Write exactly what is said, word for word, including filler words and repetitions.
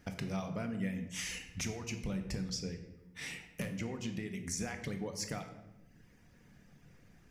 After the Alabama game, Georgia played Tennessee. And Georgia did exactly what Scott